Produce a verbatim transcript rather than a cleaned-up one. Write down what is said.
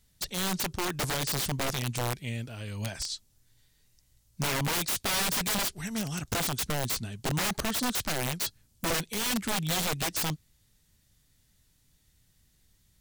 and support devices from both Android and iOS. Now, my experience, again, we're having a lot of personal experience tonight, but my personal experience when an Android user gets some